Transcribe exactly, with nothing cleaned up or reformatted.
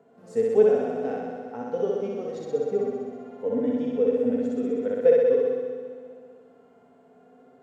se puede adaptar a todo tipo de situación con un equipo de Home Studio perfecto,